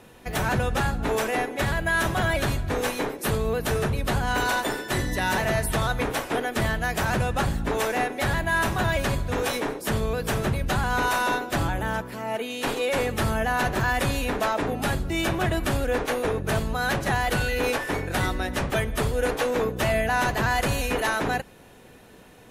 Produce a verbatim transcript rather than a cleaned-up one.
घालोबा ओरे म्याना माई तुई सोजुनी बा चार स्वामी मन म्याना घालोबा ओरे म्याना माई तुई सोजुनी बा काळा खारी ये माळा धारी बापू मती मडगुर तू ब्रह्मचारी राम पंटूर तू बेळा धारी राम